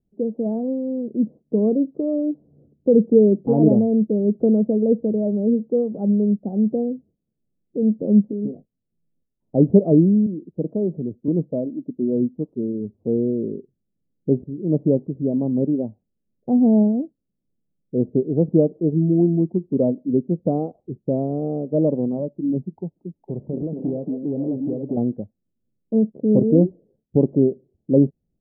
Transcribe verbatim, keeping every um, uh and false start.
que sean históricos, porque claramente ah, conocer la historia de México a mí me encanta. Entonces... Mira. Ahí, ahí cerca de Celestún está el que te había dicho que fue... Es una ciudad que se llama Mérida. Ajá. Este, esa ciudad es muy, muy cultural. Y de hecho está, está galardonada aquí en México por ser la ciudad que se llama la Ciudad Blanca. Okay. ¿Por qué? Porque la